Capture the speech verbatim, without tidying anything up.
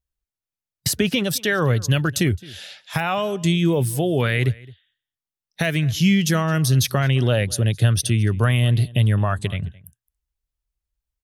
Speaking of steroids, number two, how do you avoid having huge arms and scrawny legs when it comes to your brand and your marketing?